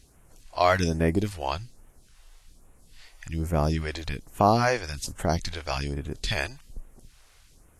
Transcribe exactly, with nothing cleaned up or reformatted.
r to the negative one, and you evaluated it at five, and then subtracted, evaluated at ten.